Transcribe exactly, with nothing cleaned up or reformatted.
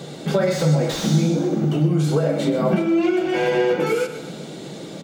play some like sweet blues licks, you know.